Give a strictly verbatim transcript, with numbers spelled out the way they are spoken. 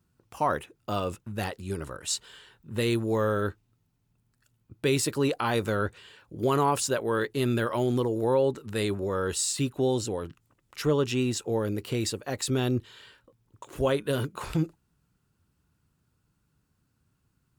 part of that universe. They were basically either one-offs that were in their own little world, they were sequels or trilogies, or in the case of X-Men, quite uh,